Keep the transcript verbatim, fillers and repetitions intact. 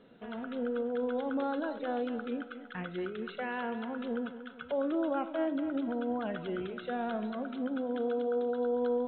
Àánú ọmọ ọlọ́jọ́ ìbí, àjèyí ṣàmọ́dún. Olúwafẹ́mi o, àjèyí ṣàmọ́dún o.